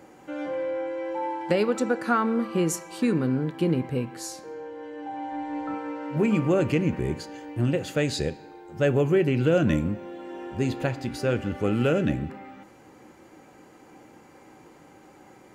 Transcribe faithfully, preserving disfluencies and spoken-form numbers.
They were to become his human guinea pigs. We were guinea pigs, and let's face it, they were really learning, these plastic surgeons were learning